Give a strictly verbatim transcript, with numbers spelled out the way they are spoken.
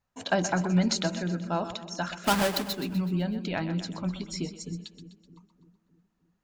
Oft als Argument dafür gebraucht, Sachverhalte zu ignorieren, die einem zu kompliziert sind.